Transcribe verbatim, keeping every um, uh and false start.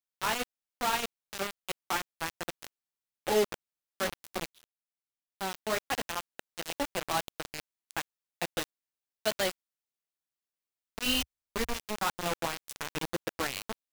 I tried to go and find my old uh, or I don't know, I get a lot of things, but like we really do not know why it's happening with the brain.